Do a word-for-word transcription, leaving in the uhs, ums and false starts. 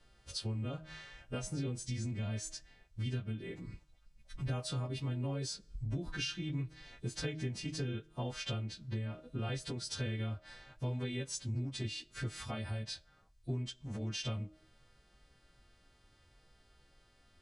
Wunder. Lassen Sie uns diesen Geist wiederbeleben. Dazu habe ich mein neues Buch geschrieben. Es trägt den Titel Aufstand der Leistungsträger, warum wir jetzt mutig für Freiheit und Wohlstand